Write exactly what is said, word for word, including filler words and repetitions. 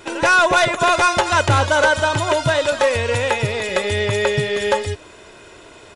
వైభవంగా తదరథము బయలుదేరే